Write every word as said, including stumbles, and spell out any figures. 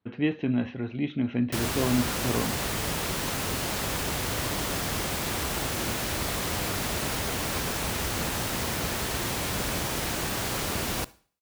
ответственность различных заинтересованных сторон.